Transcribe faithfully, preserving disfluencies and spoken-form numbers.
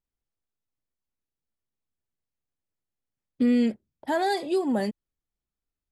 嗯，它的入门。